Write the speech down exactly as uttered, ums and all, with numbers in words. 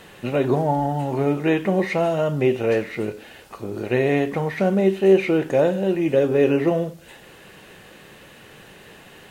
Très grand, regrettons sa maîtresse, regrettons sa maîtresse, car il avait raison.